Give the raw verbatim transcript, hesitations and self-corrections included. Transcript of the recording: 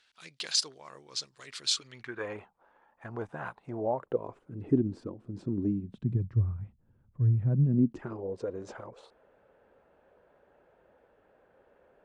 I guess the water wasn't right for swimming today." And with that, he walked off and hid himself in some leaves to get dry, for he hadn't any towels at his house.